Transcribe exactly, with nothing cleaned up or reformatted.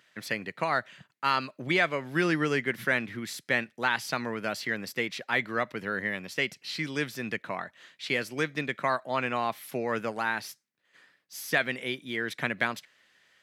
I'm saying Dakar. Um, we have a really, really good friend who spent last summer with us here in the States. I grew up with her here in the States. She lives in Dakar. She has lived in Dakar on and off for the last seven, eight years, kind of bounced